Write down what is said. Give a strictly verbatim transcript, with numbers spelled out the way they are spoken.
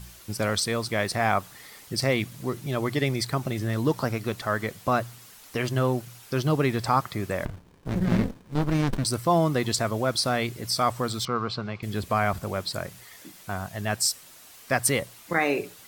that our sales guys have is, hey, we're you know we're getting these companies and they look like a good target, but there's no there's nobody to talk to there. Mm-hmm. Nobody answers the phone. They just have a website. It's software as a service, and they can just buy off the website, uh, and that's that's it. Right.